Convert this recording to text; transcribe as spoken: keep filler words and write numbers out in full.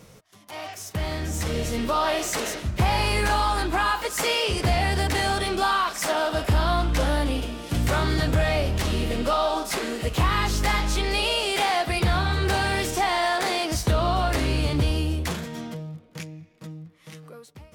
Expenses, invoices, payroll and profit, see, they're the building blocks of a company. From the break-even goal to the cash that you need, every number is telling a story you need.